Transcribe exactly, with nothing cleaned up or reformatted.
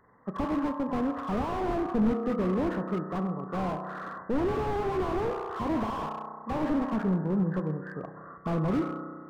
카본버스관이 다양한 제목들로 적혀 있다는 거죠. 오늘의 나는 바로 나 라고 생각하시는 분 문자 보내주세요. 나의 머리